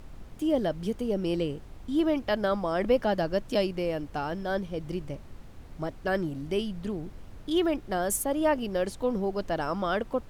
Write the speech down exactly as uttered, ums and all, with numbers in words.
ವ್ಯಕ್ತಿಯ ಲಭ್ಯತೆಯ ಮೇಲೆ ಈವೆಂಟ್ ಅನ್ನ ಮಾಡ್ಬೇಕಾದ ಅಗತ್ಯ ಇದೆ ಅಂತ ನಾನ್ ಹೆದ್ರಿದ್ದೆ ಮತ್ ನಾನ್ ಇಲ್ದೇ ಇದ್ರೂ ಈವೆಂಟ್‌ನ ಸರಿಯಾಗಿ ನಡ್ಸ್ಕೊಂಡ್ ಹೋಗೋ ತರ ಮಾಡ್ಕೊಟ್ಟ.